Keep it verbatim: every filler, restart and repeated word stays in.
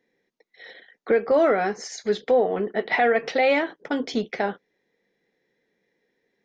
Gregoras was born at Heraclea Pontica.